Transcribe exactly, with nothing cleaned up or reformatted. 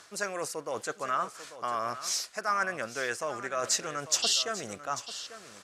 수험생으로서도 어쨌거나 어, 해당하는 연도에서 우리가 치르는 첫 시험이니까